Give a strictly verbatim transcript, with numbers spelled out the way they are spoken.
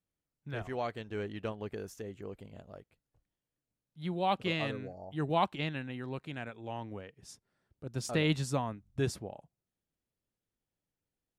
No. If you walk into it, you don't look at the stage. You're looking at like. You walk in. You walk in, and you're looking at it long ways, but the stage okay. is on this wall.